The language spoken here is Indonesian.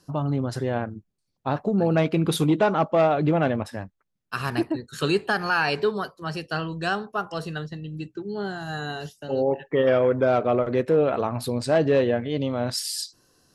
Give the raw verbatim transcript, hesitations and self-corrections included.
Bang nih Mas Rian. Aku mau naikin kesulitan apa gimana nih Mas Rian? Ah, naik kesulitan lah. Itu ma- masih terlalu gampang kalau sinam senim gitu mas. Terlalu... Oke, ya udah kalau gitu langsung saja yang ini Mas.